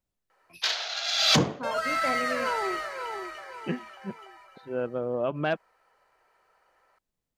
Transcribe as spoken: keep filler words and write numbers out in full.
हाँ जी पहले। चलो अब मैं